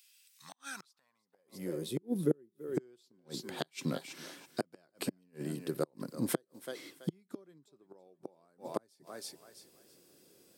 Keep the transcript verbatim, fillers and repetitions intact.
My understanding about you is you're very, very personally passionate about community development. In fact, in fact, you got into the role by basically.